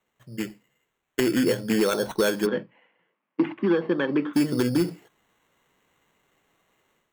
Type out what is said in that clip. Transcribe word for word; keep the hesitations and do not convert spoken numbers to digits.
D, A E S B वाला square जो है, इसकी वजह से मैग्नेटिक फील्ड विल बी